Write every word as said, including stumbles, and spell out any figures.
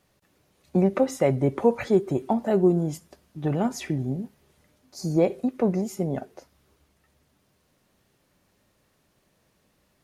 Il possède des propriétés antagonistes de l'insuline, qui est hypoglycémiante.